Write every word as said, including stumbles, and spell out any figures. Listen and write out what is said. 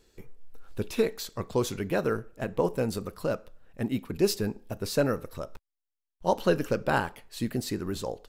The ticks are closer together at both ends of the clip and equidistant at the center of the clip. I'll play the clip back so you can see the result.